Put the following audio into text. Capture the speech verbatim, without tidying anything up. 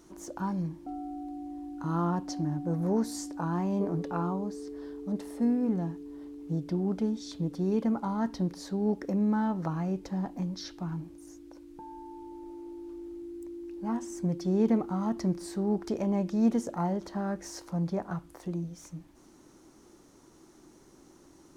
an. Atme bewusst ein und aus und fühle, wie du dich mit jedem Atemzug immer weiter entspannst. Lass mit jedem Atemzug die Energie des Alltags von dir abfließen.